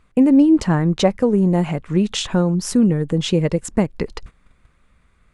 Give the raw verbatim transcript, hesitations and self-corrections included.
In the meantime, Jacqueline had reached home sooner than she had expected.